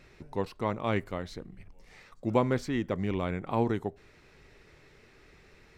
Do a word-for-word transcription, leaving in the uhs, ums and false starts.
koskaan aikaisemmin. Kuvamme siitä, millainen aurinko